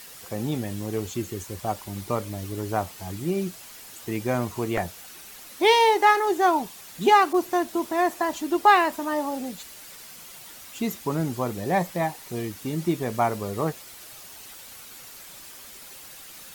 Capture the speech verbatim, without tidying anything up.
că nimeni nu reușise să facă un tort mai grozav ca ei, strigă înfuriat. E, dar nu zău! Ia gustă tu pe ăsta și după aia să mai vorbești! Și spunând vorbele astea, îl ținti pe Barbă Roșie